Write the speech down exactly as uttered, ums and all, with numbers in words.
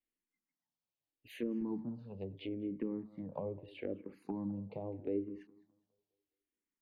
The film opens with a Jimmy Dorsey orchestra performing Count Basie's song.